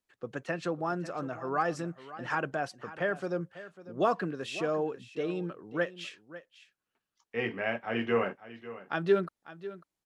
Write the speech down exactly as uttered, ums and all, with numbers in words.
but potential ones on the horizon and how to best prepare for them. Welcome to the show, Dame Rich. Hey, Matt. How you doing? How you doing? I'm doing. I'm doing.